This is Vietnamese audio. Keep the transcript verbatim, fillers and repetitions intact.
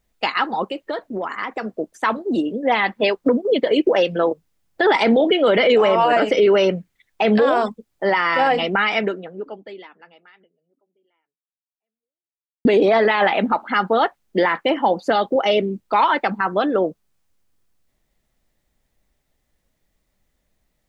cả mọi cái kết quả trong cuộc sống diễn ra theo đúng như cái ý của em luôn. Tức là em muốn cái người đó yêu em, người đó sẽ yêu em. Em muốn ờ. là Trời. ngày mai em được nhận vô công ty làm, là ngày mai em được nhận vô công ty làm. Bịa ra là em học Harvard, là cái hồ sơ của em có ở trong Harvard luôn.